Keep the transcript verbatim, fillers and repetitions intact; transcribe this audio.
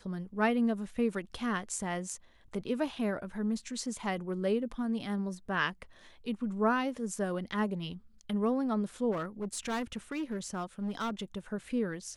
gentleman, writing of a favourite cat, says that if a hair of her mistress's head were laid upon the animal's back, it would writhe as though in agony, and rolling on the floor, would strive to free herself from the object of her fears.